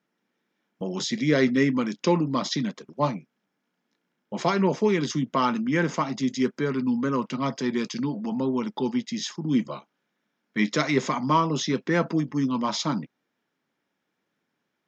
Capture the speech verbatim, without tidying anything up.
Ma ua silia ai nei ma le tolu masina te luai. Ma whae noa foi ele sui pāle mia le whae titia pēr le numela o tangata i le atunu ua maua le COVID nineteen. Pei ta ia wha malo sia pēr pui pui ngā masani.